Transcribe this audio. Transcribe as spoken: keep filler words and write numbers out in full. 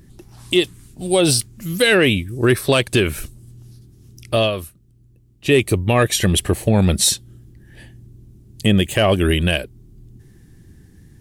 it was very reflective of Jacob Markstrom's performance in the Calgary net.